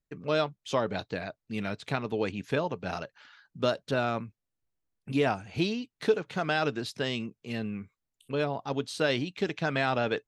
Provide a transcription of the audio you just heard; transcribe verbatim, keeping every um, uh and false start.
well, sorry about that. You know, it's kind of the way he felt about it. But, um, yeah, he could have come out of this thing in, well, I would say he could have come out of it